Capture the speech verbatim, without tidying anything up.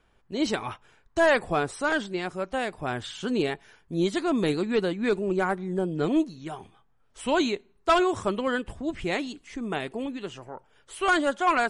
你想啊，贷款三十年和贷款十年，你这个每个月的月供压力那能一样吗？所以当有很多人图便宜去买公寓的时候，算下账来